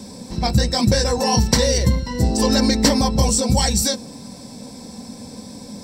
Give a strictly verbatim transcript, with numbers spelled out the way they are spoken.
I think I'm better off dead. So let me come up on some white zip.